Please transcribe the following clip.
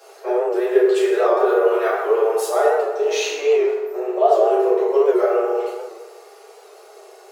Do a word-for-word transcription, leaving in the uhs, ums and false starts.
Am venit cu cei de la Apele Române acolo în site și în baza unui protocol pe care